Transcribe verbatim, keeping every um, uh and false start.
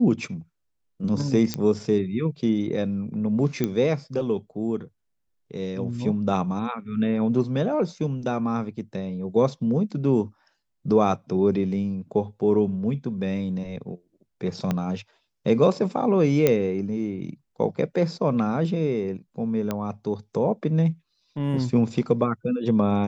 último. Não sei se Hum, você viu que é no Multiverso da Loucura. É um não. filme da Marvel, né? É um dos melhores filmes da Marvel que tem. Eu gosto muito do, do ator, ele incorporou muito bem, né, o personagem. É igual você falou aí, é, ele, qualquer personagem, ele- como ele é um ator top, né? Os Hum, filmes ficam bacana demais.